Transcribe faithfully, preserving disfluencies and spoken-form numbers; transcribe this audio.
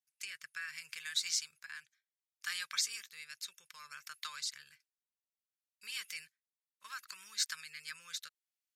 tietä päähenkilön sisimpään tai jopa siirtyivät sukupolvelta toiselle. Mietin, ovatko muistaminen ja muistot